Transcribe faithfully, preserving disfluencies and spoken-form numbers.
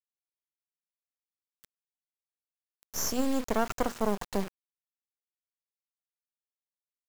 синий трактор фрукты